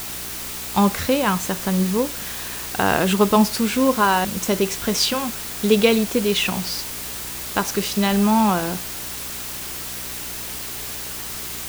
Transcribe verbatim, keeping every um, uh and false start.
ancrée à un certain niveau. Euh, je repense toujours à cette expression, l'égalité des chances. Parce que finalement, euh,